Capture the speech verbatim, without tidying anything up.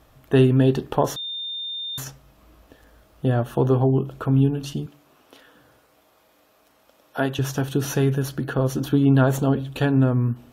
they made it possible, yeah, for the whole community. I just have to say this because it's really nice now you can um,